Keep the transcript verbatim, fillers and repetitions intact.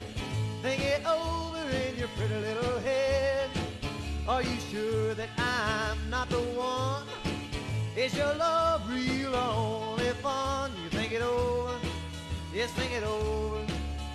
Think it over in your pretty little head. Are you sure that I'm not the one? Is your love real only fun? You think it over, yes, think it over.